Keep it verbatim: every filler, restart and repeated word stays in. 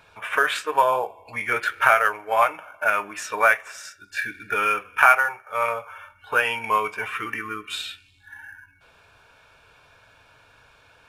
First of all, we go to pattern one. Uh, we select to the pattern uh, playing mode in Fruity Loops.